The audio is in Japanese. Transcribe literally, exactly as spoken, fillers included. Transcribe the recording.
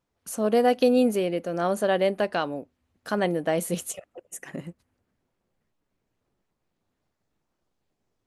それだけ人数いると、なおさらレンタカーもかなりの台数必要ですかね。